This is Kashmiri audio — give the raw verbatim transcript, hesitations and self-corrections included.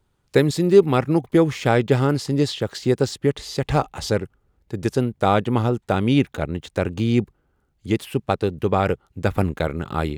تٔمۍ سٕنٛدِ مرنُک پیوٚو شاہ جہاں سٕنٛدِس شخصیتَس پٮ۪ٹھ سٮ۪ٹھاہ اثر تہٕ دِژٕن تاج محل تعمیٖر کرنٕچ ترغیب، ییٚتہِ سُہ پتہٕ دُبارٕ دفن کرنہٕ آیہِ۔